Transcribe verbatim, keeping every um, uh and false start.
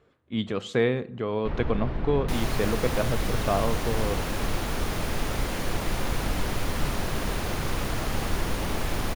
Y yo sé, yo te conozco y sé lo que te has esforzado por